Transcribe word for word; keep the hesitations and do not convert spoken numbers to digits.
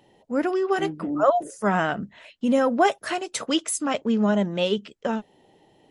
Where do we want to mm-hmm. grow from? You know, what kind of tweaks might we want to make uh,